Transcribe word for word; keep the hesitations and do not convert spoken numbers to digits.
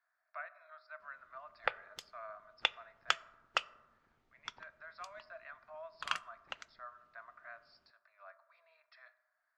Biden was never in the military. It's um, it's a funny thing. We need to. There's always that impulse on like the conservative Democrats to be like, we need to